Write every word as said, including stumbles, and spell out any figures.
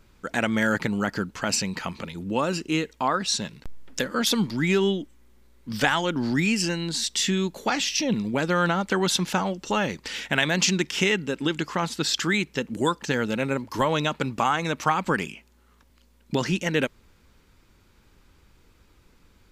at American Record Pressing Company? Was it arson? There are some real valid reasons to question whether or not there was some foul play. And I mentioned the kid that lived across the street that worked there that ended up growing up and buying the property. Well, he ended up